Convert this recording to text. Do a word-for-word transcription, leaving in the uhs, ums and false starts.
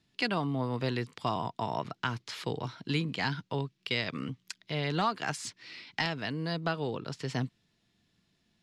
De mår väldigt bra av att få ligga och eh, lagras. Även Barolos till exempel.